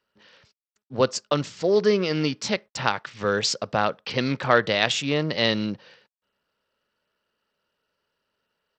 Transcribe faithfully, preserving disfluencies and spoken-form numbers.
What's unfolding in the TikTok verse about Kim Kardashian and